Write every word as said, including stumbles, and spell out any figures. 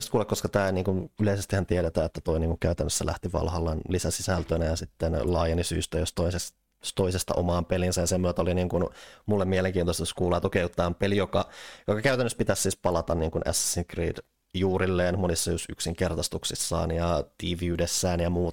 kuule, koska tämä niin yleisestihän tiedetään, että tuo niin käytännössä lähti Valhallan lisäsisältönä ja sitten laajeni syystä jos toisesta, toisesta omaan pelinsä ja sen myötä oli niin kuin mulle mielenkiintoista kuulla, että okei, tämä on peli, joka, joka käytännössä pitäisi siis palata niin kuin Assassin's Creed juurilleen monissa just yksinkertaistuksissaan ja tiiviydessään ja